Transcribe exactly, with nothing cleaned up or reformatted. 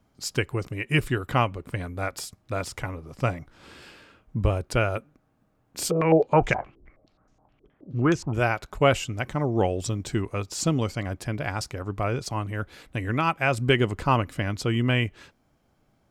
stick with me. If you're a comic book fan, that's that's kind of the thing. But uh, so, okay. With that question, that kind of rolls into a similar thing I tend to ask everybody that's on here. Now, you're not as big of a comic fan, so you may